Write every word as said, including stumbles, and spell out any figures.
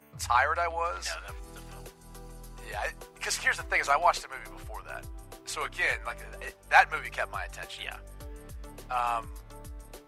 tired I was. Yeah, that, that film. Yeah, because here's the thing: is I watched the movie before that, so again, like it, that movie kept my attention. Yeah. Um,